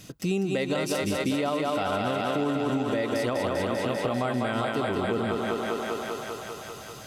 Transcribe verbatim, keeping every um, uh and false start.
तीन बॅगां sleepy out caramel cold brew bags ह्या ऑर्डरीचें प्रमाण मेळ्ळां तें बरोबर ना.